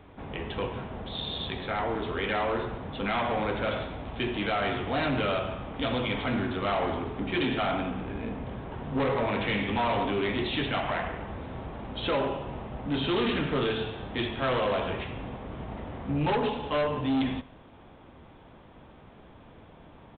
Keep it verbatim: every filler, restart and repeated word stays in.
it took six hours or eight hours. So now if I want to test fifty values of lambda, you know, I'm looking at hundreds of hours of computing time, and, and what if I want to change the model and do it? It's just not practical. So the solution for this is parallelization. Most of the